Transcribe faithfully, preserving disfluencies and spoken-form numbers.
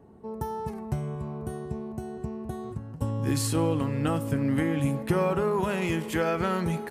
This all or nothing really got a way of driving me